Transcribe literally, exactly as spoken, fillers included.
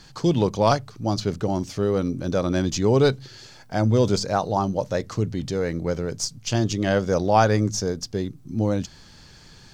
could look like once we've gone through and, and done an energy audit. And we'll just outline what they could be doing, whether it's changing over their lighting to, to be more energy.